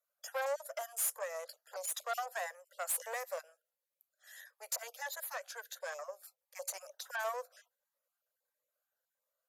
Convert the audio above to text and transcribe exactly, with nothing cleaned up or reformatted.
twelve n squared plus twelve n plus eleven. We take out a factor of twelve, getting twelve